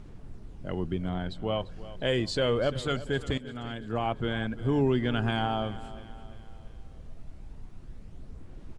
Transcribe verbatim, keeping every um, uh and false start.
That would be nice. Well, hey, so episode fifteen tonight, drop in. Who are we going to have?